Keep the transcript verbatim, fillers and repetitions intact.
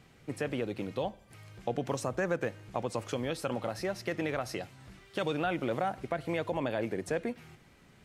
η τσέπη για το κινητό, όπου προστατεύεται από τις αυξομοιώσεις θερμοκρασίας και την υγρασία. Και από την άλλη πλευρά υπάρχει μια ακόμα μεγαλύτερη τσέπη,